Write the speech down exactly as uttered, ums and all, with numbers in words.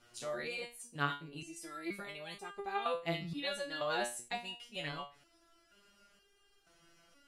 story. It's not an easy story for anyone to talk about, and he doesn't know us. I think, you know,